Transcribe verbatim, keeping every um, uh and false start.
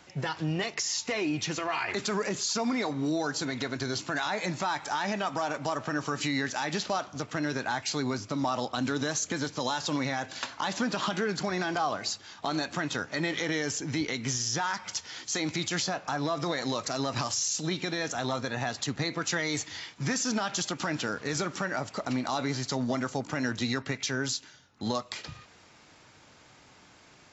That next stage has arrived. It's, a, it's so many awards have been given to this printer. I, in fact, I had not brought, bought a printer for a few years. I just bought the printer that actually was the model under this because it's the last one we had. I spent one hundred twenty-nine dollars on that printer, and it, it is the exact same feature set. I love the way it looks. I love how sleek it is. I love that it has two paper trays. This is not just a printer. Is it a printer? Of, I mean, obviously, it's a wonderful printer. Do your pictures look